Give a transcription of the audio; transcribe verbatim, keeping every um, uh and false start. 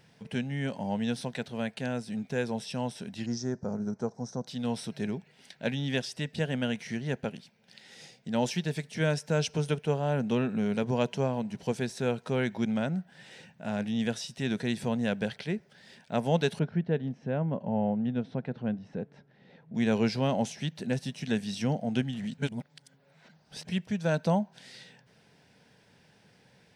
obtenu en mille neuf cent quatre-vingt-quinze une thèse en sciences dirigée par le docteur Konstantinos Sotelo à l'université Pierre et Marie Curie à Paris. Il a ensuite effectué un stage postdoctoral dans le laboratoire du professeur Coy Goodman à l'université de Californie à Berkeley, avant d'être recruté à l'INSERM en mille neuf cent quatre-vingt-dix-sept, où il a rejoint ensuite l'Institut de la Vision en deux mille huit. Depuis plus de vingt ans,